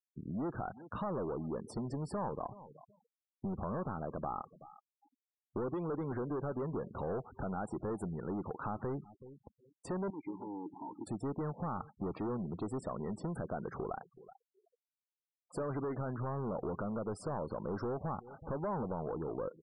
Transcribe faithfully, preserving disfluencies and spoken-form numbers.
李一凯看了我一眼，轻轻笑道：“你朋友打来的吧？”我定了定神，对他点点头。他拿起杯子抿了一口咖啡。签单的时候跑出去接电话，也只有你们这些小年轻才干得出来。像是被看穿了，我尴尬的笑笑，没说话。他望了望我，又问：“